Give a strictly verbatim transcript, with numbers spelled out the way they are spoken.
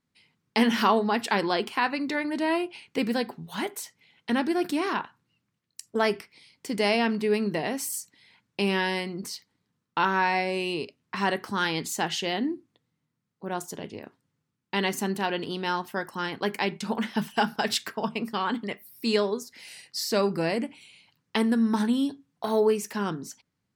and how much I like having during the day, they'd be like, what? And I'd be like, yeah, like today I'm doing this, and I had a client session. What else did I do? And I sent out an email for a client. Like, I don't have that much going on, and it feels so good. And the money always comes.